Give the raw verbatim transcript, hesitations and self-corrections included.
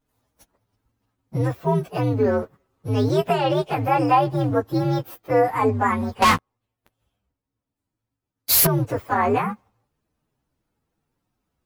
Në fund e mbyll. Në jetë e re ka dalë lajmi i botimit të Albanika. Shumë të fala.